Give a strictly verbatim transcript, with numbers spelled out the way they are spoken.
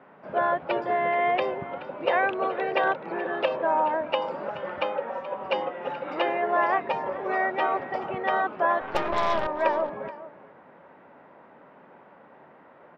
But today we are moving up to the stars. Relax, we're not thinking about tomorrow.